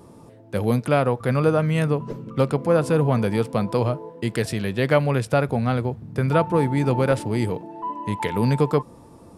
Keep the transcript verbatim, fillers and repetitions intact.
Dejó en claro que no le da miedo lo que pueda hacer Juan de Dios Pantoja y que si le llega a molestar con algo, tendrá prohibido ver a su hijo y que el único que